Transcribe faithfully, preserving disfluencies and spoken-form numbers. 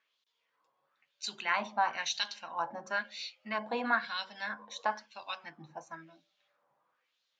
Zugleich war er Stadtverordneter in der Bremerhavener Stadtverordnetenversammlung.